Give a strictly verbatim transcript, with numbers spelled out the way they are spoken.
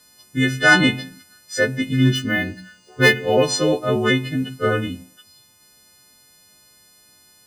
"We have done it," said the Englishman, who had also awakened early.